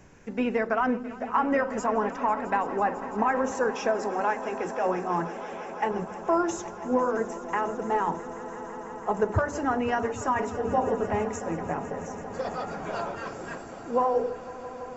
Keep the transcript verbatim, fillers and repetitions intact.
to be there, but I'm, I'm there because I want to talk about what my research shows and what I think is going on. And the first words out of the mouth of the person on the other side is, well, what will the banks think about this? Well,